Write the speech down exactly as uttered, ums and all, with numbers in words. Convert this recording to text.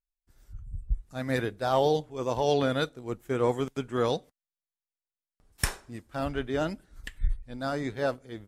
I made a dowel with a hole in it that would fit over the drill. You pound it in, and now you have a